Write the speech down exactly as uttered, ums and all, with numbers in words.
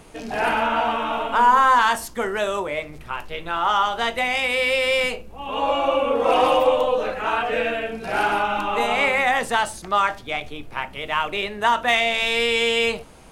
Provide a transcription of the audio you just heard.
Ah, screwing cotton all the day. Oh, roll the cotton down. There's a smart Yankee packet out in the bay.